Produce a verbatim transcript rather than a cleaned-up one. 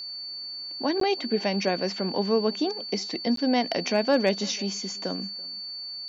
One way to prevent drivers from overworking is to implement a driver registry system.